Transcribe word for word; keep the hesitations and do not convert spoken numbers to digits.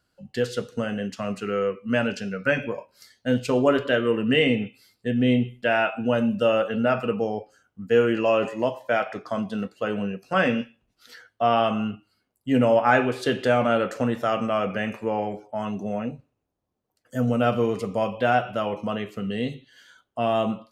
discipline in terms of the managing the bankroll. And so what does that really mean? It means that when the inevitable very large luck factor comes into play when you're playing, um, you know, I would sit down at a twenty thousand dollars bankroll ongoing. And whenever it was above that, that was money for me. Um,